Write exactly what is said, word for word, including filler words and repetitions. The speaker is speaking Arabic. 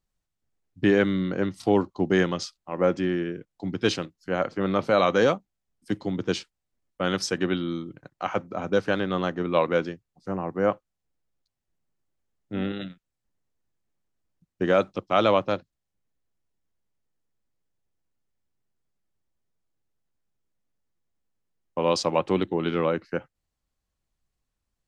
بي ام ام أربعة كوبيه مثلا. العربيه دي كومبيتيشن، في في منها فئه العاديه، في كومبيتيشن. فانا نفسي اجيب ال... احد اهدافي يعني ان انا اجيب العربيه دي. فيها العربيه. امم بجد؟ طب تعالى ابعتها لي. خلاص ابعتهولك وقولي لي رايك فيها.